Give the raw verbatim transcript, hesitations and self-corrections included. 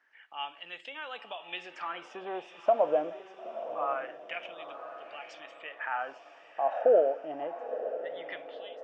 Um, and the thing I like about Mizutani scissors, some of them, uh, definitely the, the Blacksmith Fit has a hole in it that you can place